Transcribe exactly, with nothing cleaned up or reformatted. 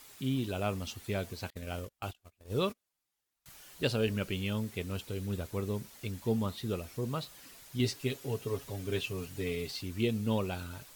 y la alarma social que se ha generado a su alrededor. Ya sabéis mi opinión, que no estoy muy de acuerdo en cómo han sido las formas, y es que otros congresos de, si bien no la